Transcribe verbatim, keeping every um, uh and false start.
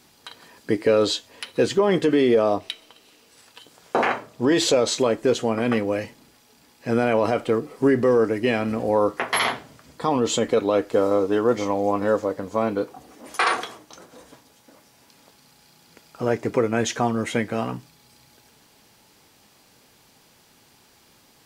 because it's going to be uh, recessed like this one anyway, and then I will have to reburr it again or countersink it like uh, the original one here if I can find it. I like to put a nice countersink on them.